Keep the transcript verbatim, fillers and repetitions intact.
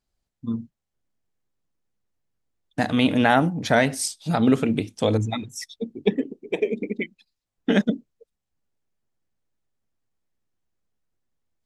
مم. لا مي... نعم مش عايز اعمله في البيت ولا زعل.